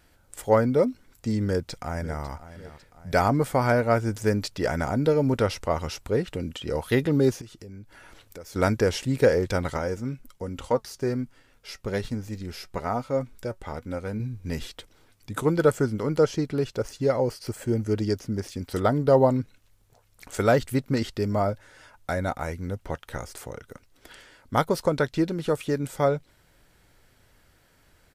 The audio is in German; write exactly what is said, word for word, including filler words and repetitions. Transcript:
Freunde, die mit einer Dame verheiratet sind, die eine andere Muttersprache spricht und die auch regelmäßig in das Land der Schwiegereltern reisen und trotzdem sprechen sie die Sprache der Partnerin nicht. Die Gründe dafür sind unterschiedlich. Das hier auszuführen würde jetzt ein bisschen zu lang dauern. Vielleicht widme ich dem mal eine eigene Podcast-Folge. Markus kontaktierte mich auf jeden Fall